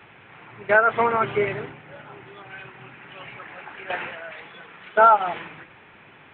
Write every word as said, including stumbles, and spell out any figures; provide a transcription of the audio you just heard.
ग्यारह सौ नौ के